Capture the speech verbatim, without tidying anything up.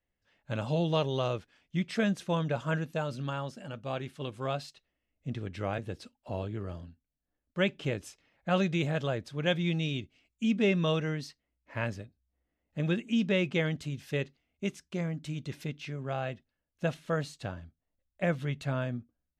and a whole lot of love, you transformed one hundred thousand miles and a body full of rust into a drive that's all your own. Brake kits, L E D headlights, whatever you need, eBay Motors has it. And with eBay Guaranteed Fit, it's guaranteed to fit your ride the first time, every time,